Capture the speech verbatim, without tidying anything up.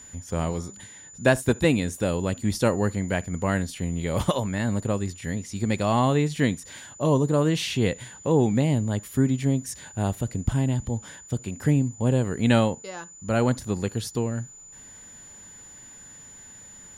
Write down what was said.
So I was, that's the thing is though, like you start working back in the bar industry and you go, oh man, look at all these drinks. You can make all these drinks. Oh, look at all this shit. Oh man, like fruity drinks, uh, fucking pineapple, fucking cream, whatever, you know? Yeah. But I went to the liquor store.